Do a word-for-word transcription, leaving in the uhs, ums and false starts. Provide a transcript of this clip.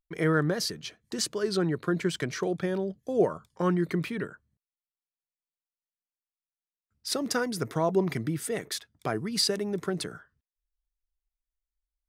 error message displays on your printer's control panel or on your computer. Sometimes the problem can be fixed by resetting the printer.